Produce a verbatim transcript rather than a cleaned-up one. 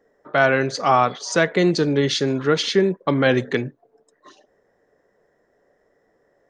Parents are second generation Russian American.